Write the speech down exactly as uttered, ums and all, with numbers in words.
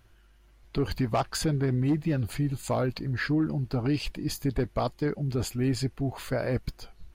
Durch die wachsende Medienvielfalt im Schulunterricht ist die Debatte um das Lesebuch verebbt.